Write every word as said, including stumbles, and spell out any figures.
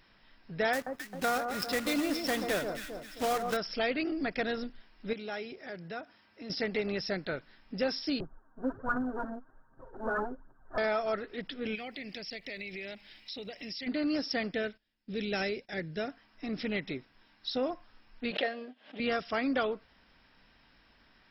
that the instantaneous center for the sliding mechanism will lie at the instantaneous center. Just see, this one will lie uh, or it will not intersect anywhere, so the instantaneous center will lie at the infinitive. So we can we have find out